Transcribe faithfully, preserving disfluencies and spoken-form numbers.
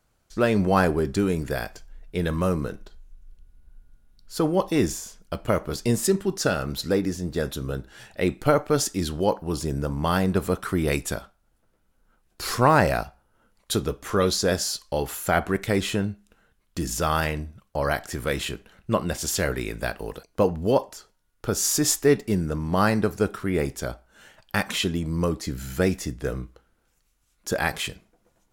Explain why we're doing that in a moment. So what is a purpose? In simple terms, ladies and gentlemen, a purpose is what was in the mind of a creator prior to the process of fabrication, design, or activation. Not necessarily in that order, but what persisted in the mind of the creator actually motivated them to action.